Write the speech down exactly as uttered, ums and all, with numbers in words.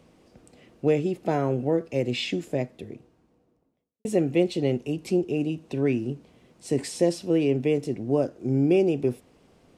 where he found work at a shoe factory. His invention in eighteen eighty-three successfully invented what many before